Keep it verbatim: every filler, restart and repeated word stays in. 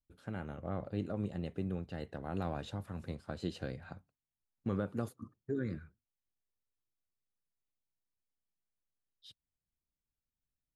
ขนาดนั้นว่าเอ้ยเรามีอันเนี้ยเป็นดวงใจแต่ว่าเราอะชอบฟังเพลงเขาเฉยๆครับเหมือนแบบเราฟังด้วยอะ